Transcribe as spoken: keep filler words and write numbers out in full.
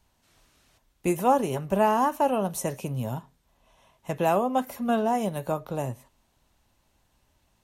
Bydd fory yn braf ar ôl amser cinio, heblaw am y cymylau yn y gogledd.